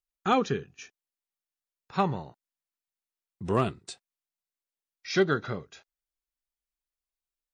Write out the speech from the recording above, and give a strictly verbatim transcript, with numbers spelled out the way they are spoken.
outage, pummel, brunt, sugarcoat.